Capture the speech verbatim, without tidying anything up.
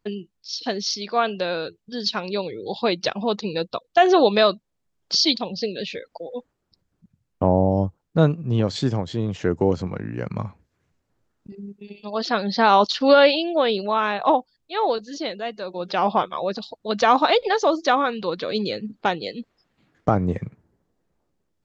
很很习惯的日常用语我会讲或听得懂，但是我没有系统性的学过。哦，那你有系统性学过什么语言吗？嗯，我想一下哦，除了英文以外，哦，因为我之前也在德国交换嘛，我就我交换，诶，你那时候是交换多久？一年、半年？半年。